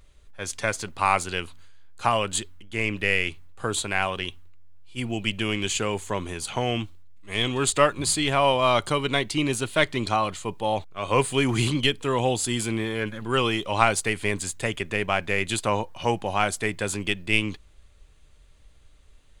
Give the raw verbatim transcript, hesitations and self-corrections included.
has tested positive. College Game Day personality. He will be doing the show from his home. And we're starting to see how uh, covid nineteen is affecting college football. Uh, hopefully we can get through a whole season, and really Ohio State fans just take it day by day. Just to hope Ohio State doesn't get dinged